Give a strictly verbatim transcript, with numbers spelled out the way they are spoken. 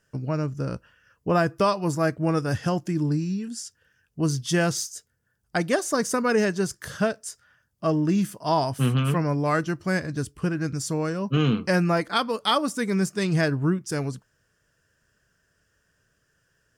one of the, what I thought was like one of the healthy leaves was just, I guess like somebody had just cut a leaf off mm-hmm. from a larger plant and just put it in the soil. Mm. And like, I, I was thinking this thing had roots and was